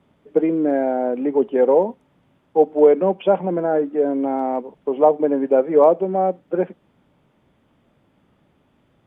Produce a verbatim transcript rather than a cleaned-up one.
πριν ε, λίγο καιρό, όπου ενώ ψάχναμε να, να προσλάβουμε ενενήντα δύο άτομα, βρέθηκε